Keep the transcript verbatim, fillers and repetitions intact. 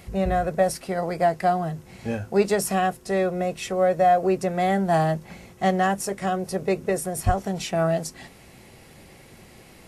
you know, the best cure we got going. Yeah. We just have to make sure that we demand that and not succumb to big business health insurance.